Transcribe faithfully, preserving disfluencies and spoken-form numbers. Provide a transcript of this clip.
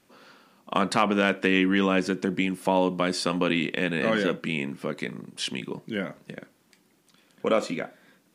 On top of that, they realize that they're being followed by somebody, and it ends oh, yeah. up being fucking Smeagol. Yeah. Yeah. What else you got?